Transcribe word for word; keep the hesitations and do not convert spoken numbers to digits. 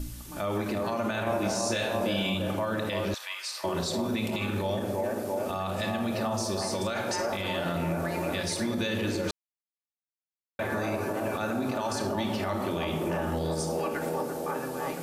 Uh, we can automatically set the hard edges on a smoothing angle, uh, and then we can also select and yeah, smooth edges or uh, then we can also recalculate normals.